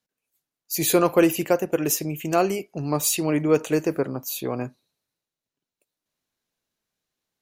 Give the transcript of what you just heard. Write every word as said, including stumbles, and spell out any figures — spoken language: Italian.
Si sono qualificate per le semifinali un massimo di due atlete per nazione.